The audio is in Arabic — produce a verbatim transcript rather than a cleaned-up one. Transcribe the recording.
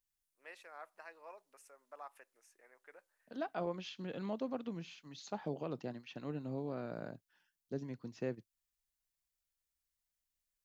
ماشي، انا عارف دي حاجه غلط، بس انا بلعب فتنس يعني وكده. لا، هو مش م- الموضوع برضو مش مش صح وغلط، يعني مش هنقول ان هو لازم يكون ثابت.